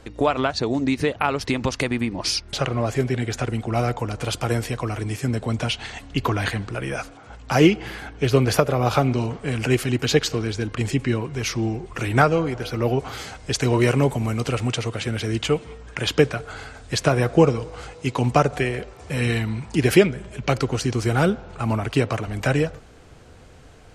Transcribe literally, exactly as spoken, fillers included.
adecuarla, según dice, a los tiempos que vivimos. Esa renovación tiene que estar vinculada con la transparencia, con la rendición de cuentas y con la ejemplaridad. Ahí es donde está trabajando el rey Felipe sexto desde el principio de su reinado y, desde luego, este gobierno, como en otras muchas ocasiones he dicho, respeta, está de acuerdo y comparte eh, y defiende el pacto constitucional, la monarquía parlamentaria.